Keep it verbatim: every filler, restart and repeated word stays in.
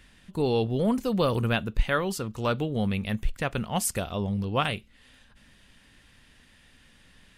Gore warned the world about the perils of global warming and picked up an Oscar along the way.